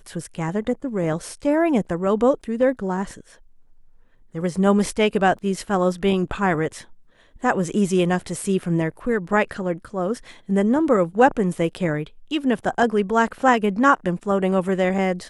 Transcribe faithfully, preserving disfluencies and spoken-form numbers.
was gathered at the rail, staring at the rowboat through their glasses. There was no mistake about these fellows being pirates. That was easy enough to see from their queer bright-colored clothes and the number of weapons they carried, even if the ugly black flag had not been floating over their heads.